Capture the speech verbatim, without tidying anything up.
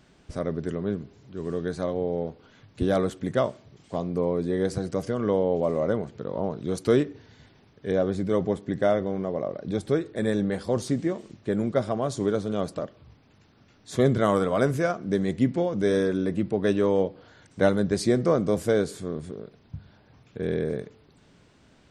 A repetir lo mismo. Yo creo que es algo que ya lo he explicado. Cuando llegue esa situación lo valoraremos. Pero vamos, yo estoy, eh, a ver si te lo puedo explicar con una palabra. Yo estoy en el mejor sitio que nunca jamás hubiera soñado estar. Soy entrenador del Valencia, de mi equipo, del equipo que yo realmente siento. Entonces, eh,